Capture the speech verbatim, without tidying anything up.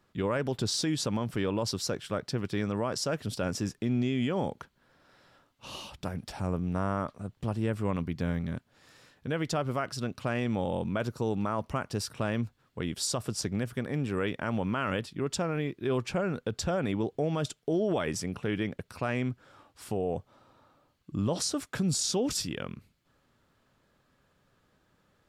you're able to sue someone for your loss of sexual activity in the right circumstances in New York. Oh, don't tell them that. Bloody everyone will be doing it. In every type of accident claim or medical malpractice claim where you've suffered significant injury and were married, your attorney, your attorney will almost always include a claim for loss of consortium.